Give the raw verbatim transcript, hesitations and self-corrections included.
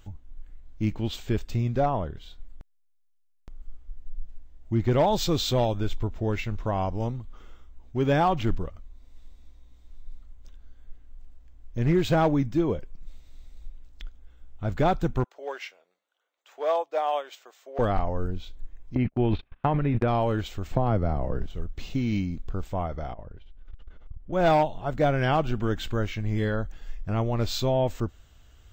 equals fifteen dollars. We could also solve this proportion problem with algebra. And here's how we do it. I've got the proportion twelve dollars for four hours equals how many dollars for five hours, or P per five hours. Well, I've got an algebra expression here, and I want to solve for